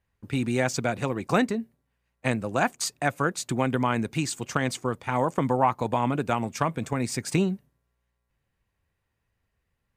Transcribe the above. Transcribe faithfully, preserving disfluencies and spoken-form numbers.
P B S about Hillary Clinton and the left's efforts to undermine the peaceful transfer of power from Barack Obama to Donald Trump in twenty sixteen.